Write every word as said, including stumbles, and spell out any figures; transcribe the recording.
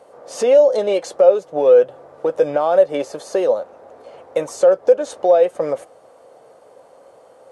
Seal in the exposed wood with the non-adhesive sealant. Insert the display from the